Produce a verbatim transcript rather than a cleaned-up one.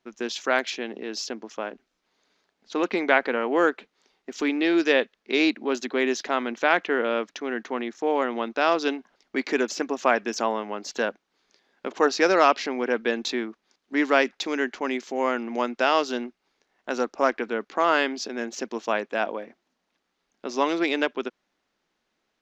that this fraction is simplified. So looking back at our work, if we knew that eight was the greatest common factor of two hundred twenty-four and one thousand, we could have simplified this all in one step. Of course, the other option would have been to rewrite two hundred twenty-four and one thousand as a product of their primes and then simplify it that way. As long as we end up with a